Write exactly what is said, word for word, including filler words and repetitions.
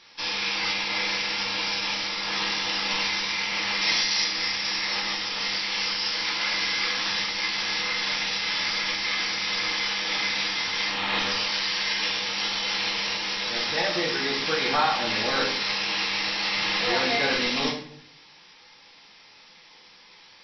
Sandpaper gets pretty hot when you work. Yeah, it's going to be moved.